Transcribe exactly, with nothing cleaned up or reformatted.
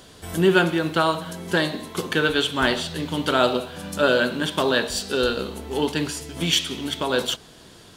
A nível ambiental, tem cada vez mais encontrado uh, nas paletes, uh, ou tem-se visto nas paletes,